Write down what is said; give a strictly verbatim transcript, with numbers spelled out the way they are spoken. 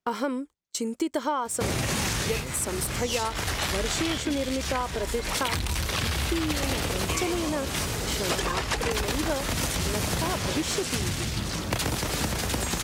अहं चिन्तितः आसम् यत् संस्थया वर्षेषु निर्मिता प्रतिष्ठा वित्तीयेन वञ्चनेन क्षणमात्रेणैव नष्टा भविष्यति।